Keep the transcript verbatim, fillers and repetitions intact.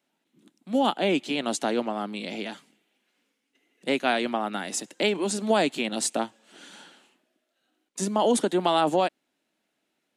Mua ei kiinnosta Jumalan miehiä. Eikä Jumalan naiset. Ei, siis mua ei kiinnosta. Siis mä uskon, että Jumala voi